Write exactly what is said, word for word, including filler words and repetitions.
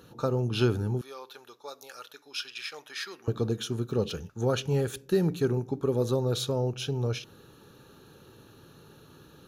karą grzywny. Mówi o tym dokładnie artykuł sześćdziesiąty siódmy Kodeksu Wykroczeń. Właśnie w tym kierunku prowadzone są czynności